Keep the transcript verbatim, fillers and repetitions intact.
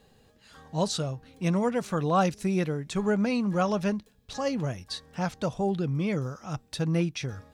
Also, in order for live theater to remain relevant, playwrights have to hold a mirror up to nature.